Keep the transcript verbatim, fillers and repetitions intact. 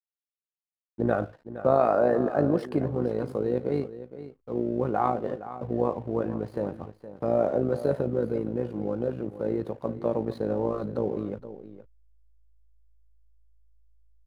نعم. فالمشكل هنا يا صديقي والعائق هو هو المسافة. فالمسافة ما بين نجم ونجم فهي تقدر بسنوات ضوئية.